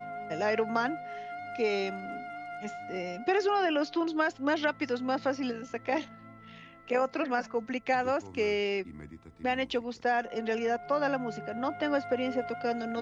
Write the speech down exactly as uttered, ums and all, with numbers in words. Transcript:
el Iron Man, que mm, este, pero es uno de los tunes más, más rápidos, más fáciles de sacar que otros más complicados que me han hecho gustar en realidad toda la música. No tengo experiencia tocando, no